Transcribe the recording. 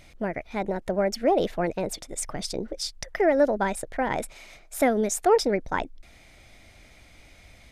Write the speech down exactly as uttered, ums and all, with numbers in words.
Margaret had not the words ready for an answer to this question, which took her a little by surprise, so Miss Thornton replied,